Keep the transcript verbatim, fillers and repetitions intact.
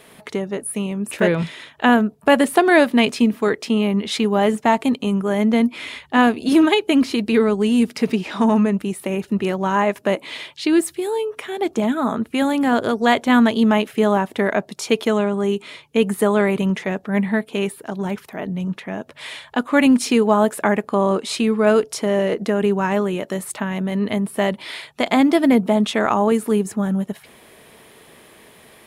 It seems. True. But, um, by the summer of nineteen fourteen, she was back in England, and uh, you might think she'd be relieved to be home and be safe and be alive, but she was feeling kind of down, feeling a, a letdown that you might feel after a particularly exhilarating trip, or in her case, a life-threatening trip. According to Wallach's article, she wrote to Dodie Wiley at this time and, and said, "The end of an adventure always leaves one with a